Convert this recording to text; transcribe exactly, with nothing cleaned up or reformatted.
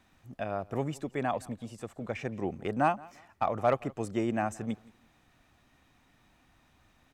Prvou výstupy na osmitisícovku Gasher Broom jedna a o dva roky později na sedmi